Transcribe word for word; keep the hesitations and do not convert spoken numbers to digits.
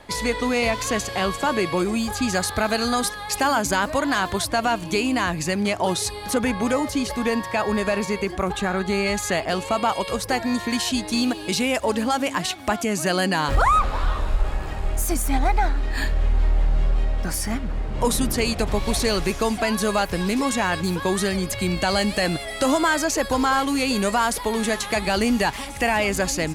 Vysvětluje, jak se z Elfaby bojující za spravedlnost stala záporná postava v dějinách země Oz. Coby budoucí studentka Univerzity pro čaroděje se Elfaba od ostatních liší tím, že je od hlavy až k patě zelená. Jsi zelená? To jsem. Osud se jí to pokusil vykompenzovat mimořádným kouzelnickým talentem. Toho má zase pomálu její nová spolužačka Galinda, která je zase